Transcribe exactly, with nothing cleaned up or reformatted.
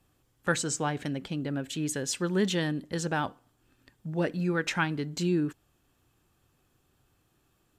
versus life in the kingdom of Jesus. Religion is about what you are trying to do.